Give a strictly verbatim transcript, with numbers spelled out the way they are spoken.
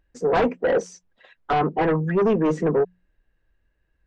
like this um, at a really reasonable